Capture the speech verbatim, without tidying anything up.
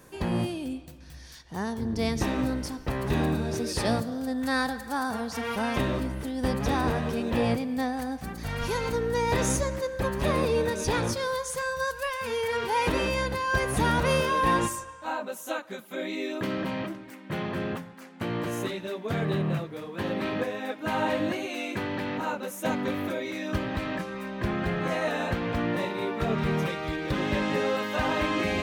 I've been dancing on top of cars and shoveling out of bars to follow you through the dark, can't get enough. You're the medicine in the pain, I touch you inside my brain, and baby you know it's obvious I'm a sucker for you. Say the word and I'll go anywhere blindly. I'm a sucker for you. Yeah, any road you take, you know that you'll find me.